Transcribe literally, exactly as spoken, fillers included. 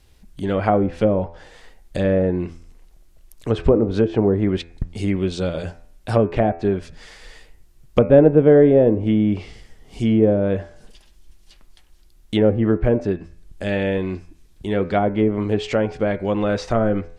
you know, how he fell, and was put in a position where he was he was uh, held captive. But then at the very end, he he uh, you know he repented, and you know God gave him his strength back one last time,